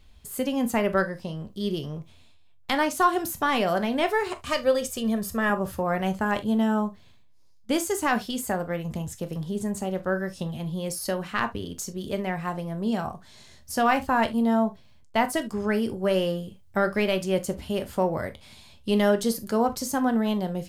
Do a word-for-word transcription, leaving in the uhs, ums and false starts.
sitting inside a Burger King eating, and I saw him smile, and I never had really seen him smile before. And I thought, you know, this is how he's celebrating Thanksgiving. He's inside a Burger King, and he is so happy to be in there having a meal. So I thought, you know, that's a great way or a great idea to pay it forward. You know, just go up to someone random. If